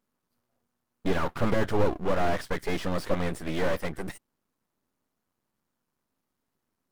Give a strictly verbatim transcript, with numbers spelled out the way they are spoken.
you know, compared to what, what our expectation was coming into the year, I think that